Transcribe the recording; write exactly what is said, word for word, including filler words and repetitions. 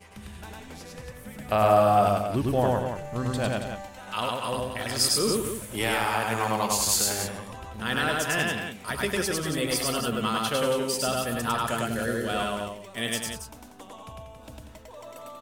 Uh, lukewarm. Room temp. I'll, I'll as a spoof. Yeah, I don't know what else to say. nine out of ten. I think this movie makes fun of the macho stuff in Top Gun very well, and it's